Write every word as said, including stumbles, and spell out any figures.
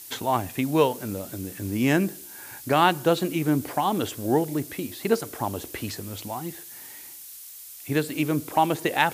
life. He will in the, in the, in the end. God doesn't even promise worldly peace. He doesn't promise peace in this life. He doesn't even promise the absence